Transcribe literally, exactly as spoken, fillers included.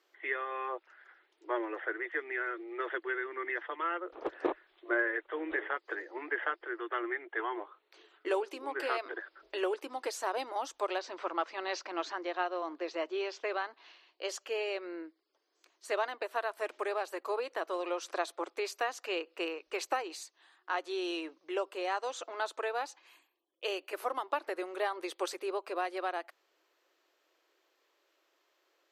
Vamos, los servicios ni a, no se puede uno ni afamar. Eh, esto es un desastre, un desastre totalmente, vamos. Lo último que lo último que sabemos, por las informaciones que nos han llegado desde allí, Esteban, es que mmm, se van a empezar a hacer pruebas de COVID a todos los transportistas que, que, que estáis allí bloqueados, unas pruebas eh, que forman parte de un gran dispositivo que va a llevar a